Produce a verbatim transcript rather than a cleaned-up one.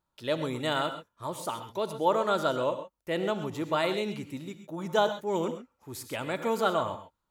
फाटल्या म्हयन्याक हांव सामकोच बरो ना जालों तेन्ना म्हजे बायलेन घेतिल्ली कुयदाद पळोवन हुस्क्यामेकळों जालों हांव.